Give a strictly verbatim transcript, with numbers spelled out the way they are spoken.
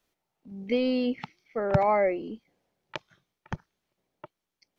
the Ferrari.